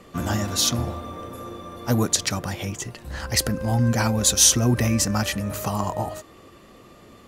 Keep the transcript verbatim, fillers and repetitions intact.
than I ever saw. I worked a job I hated. I spent long hours or slow days imagining far off,